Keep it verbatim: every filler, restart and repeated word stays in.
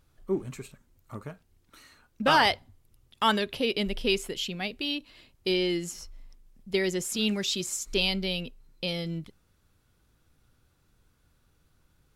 Oh, interesting. Okay. But um, on the ca- in the case that she might be, is there is a scene where she's standing in